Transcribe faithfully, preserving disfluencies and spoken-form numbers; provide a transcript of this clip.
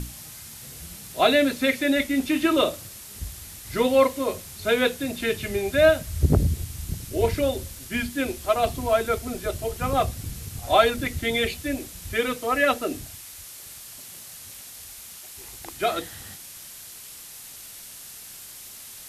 Al эми seksen экинчи жылы жогорку советтин чечиминде ошол биздин Кара Суу айыл өкмүнүн же Токжаңак айылдык кеңештин территориясын